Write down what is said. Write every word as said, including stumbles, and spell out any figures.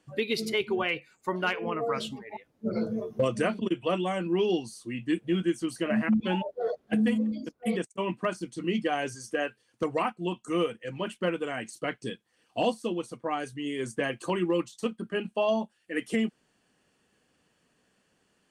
biggest takeaway from night one of WrestleMania? Well, definitely Bloodline rules. We did, knew this was going to happen. I think the thing that's so impressive to me, guys, is that The Rock looked good and much better than I expected. Also, what surprised me is that Cody Rhodes took the pinfall, and it came